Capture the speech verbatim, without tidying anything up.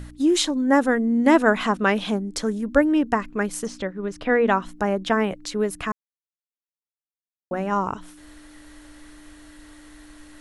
You shall never, never have my hand till you bring me back my sister who was carried off by a giant to his castle way off.